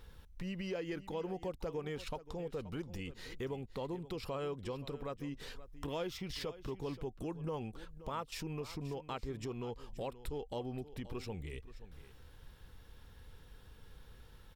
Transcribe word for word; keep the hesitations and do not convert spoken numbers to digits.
PBI এর কর্মকর্তাগণের সক্ষমতা বৃদ্ধি এবং তদন্ত সহায়ক যন্ত্রপাতি ক্রয় শীর্ষক প্রকল্প কোড নং পাঁচ শূন্য শূন্য আটের জন্য অর্থ অবমুক্তি প্রসঙ্গে